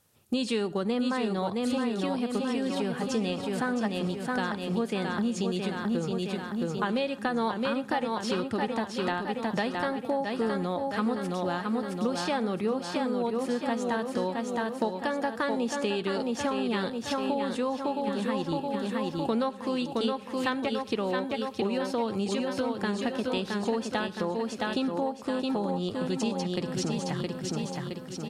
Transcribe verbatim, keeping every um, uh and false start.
にじゅうごねんまえのせんきゅうひゃくきゅうじゅうはちねんさんがつみっかごぜんにじにじゅっぷん、アメリカのアンカレッジを飛び立った大韓航空の貨物機はロシアの領空を通過した後、北韓が管理しているピョンヤン飛行情報区に入り、この空域さんびゃくキロをおよそにじゅっぷんかんかけて飛行した後、金浦空港に無事着陸しました。